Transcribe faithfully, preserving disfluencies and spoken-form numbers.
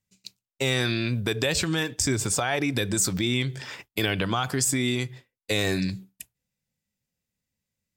and the detriment to society that this would be in our democracy and